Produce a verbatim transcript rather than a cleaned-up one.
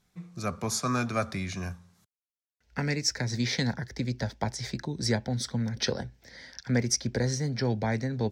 za posledné dva týždne. Americká zvýšená aktivita v Pacifiku s Japonskom na čele. Americký prezident Joe Biden bol